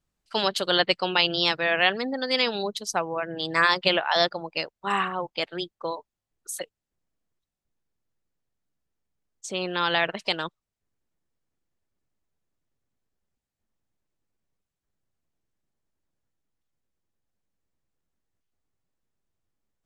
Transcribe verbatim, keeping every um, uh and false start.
como chocolate con vainilla, pero realmente no tiene mucho sabor ni nada que lo haga como que, wow, qué rico. Sí, sí, no, la verdad es que no.